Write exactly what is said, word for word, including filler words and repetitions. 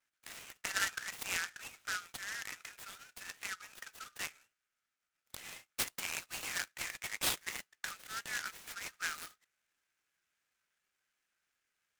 And I'm Christy Ackley, founder and consultant at Fairwinds Consulting. Today we have Patrick Schmidt, co-founder of FreeWill.